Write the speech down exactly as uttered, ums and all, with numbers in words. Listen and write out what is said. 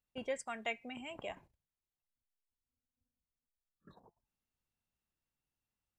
Teachers contact में हैं क्या?